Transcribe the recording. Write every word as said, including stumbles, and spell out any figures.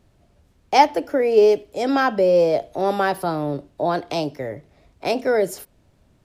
at the crib, in my bed, on my phone, on Anchor. Anchor is